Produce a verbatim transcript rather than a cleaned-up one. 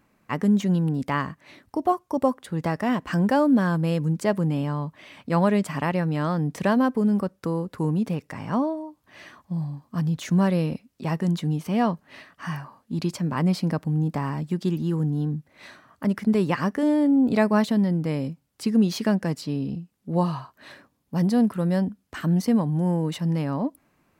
야근 중입니다. 꾸벅꾸벅 졸다가 반가운 마음에 문자 보내요. 영어를 잘하려면 드라마 보는 것도 도움이 될까요? 어, 아니 주말에 야근 중이세요? 아유, 일이 참 많으신가 봅니다. 육일이오 님. 아니 근데 야근이라고 하셨는데 지금 이 시간까지 와 완전 그러면 밤샘 업무셨네요.